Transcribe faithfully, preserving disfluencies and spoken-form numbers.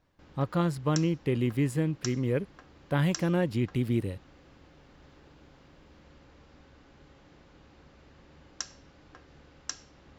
ᱟᱠᱟᱥᱵᱟᱱᱤ television premiere ᱛᱟᱦᱮᱸ ᱠᱟᱱᱟ ᱡᱤ TV ᱨᱮ ᱾